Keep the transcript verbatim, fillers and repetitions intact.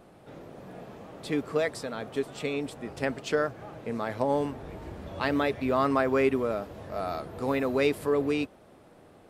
Two clicks and I've just changed the temperature in my home. I might be on my way to a uh, going away for a week.